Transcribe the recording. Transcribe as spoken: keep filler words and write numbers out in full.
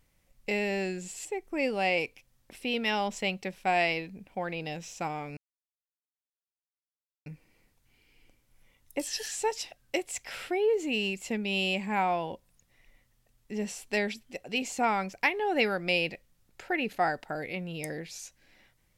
is basically like female sanctified horniness song. It's just such, it's crazy to me how just there's these songs, I know they were made pretty far apart in years,